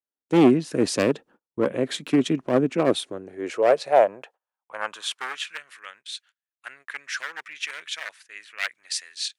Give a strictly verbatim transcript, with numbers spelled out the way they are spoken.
These, they said, were executed by the draftsman whose right hand, when under spiritual influence, uncontrollably jerks off these likenesses.